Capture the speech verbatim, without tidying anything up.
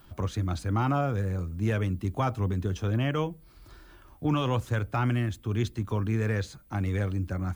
próxima semana, del día veinticuatro al veintiocho de enero, uno de los certámenes turísticos líderes a nivel internacional